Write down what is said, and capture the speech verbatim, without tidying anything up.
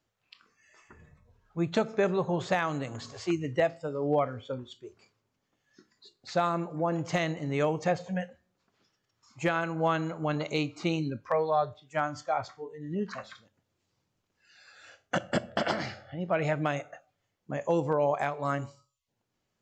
We took biblical soundings to see the depth of the water, so to speak. Psalm one ten in the Old Testament, John one, one to eighteen, the prologue to John's Gospel in the New Testament. Anybody have my, my overall outline?